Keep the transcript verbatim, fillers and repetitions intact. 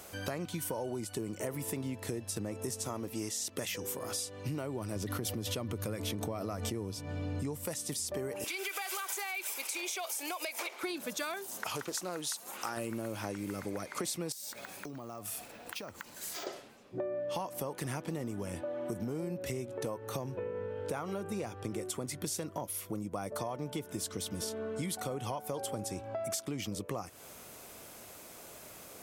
Thank you for always doing everything you could to make this time of year special for us. No one has a Christmas jumper collection quite like yours. Your festive spirit... Gingerbread latte with two shots and nutmeg whipped cream for Joe. I hope it snows. I know how you love a white Christmas. All my love, Joe. Heartfelt can happen anywhere with moon pig dot com. Download the app and get twenty percent off when you buy a card and gift this Christmas. Use code heartfelt twenty. Exclusions apply.